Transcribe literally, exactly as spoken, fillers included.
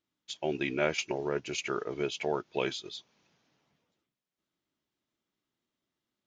It is on the National Register of Historic Places.